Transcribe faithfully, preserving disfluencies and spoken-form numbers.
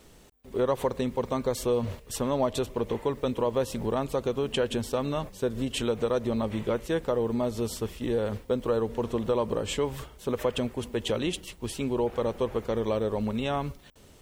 Era foarte important ca să semnăm acest protocol pentru a avea siguranța că tot ceea ce înseamnă serviciile de radionavigație, care urmează să fie pentru aeroportul de la Brașov, să le facem cu specialiști, cu singurul operator pe care îl are România.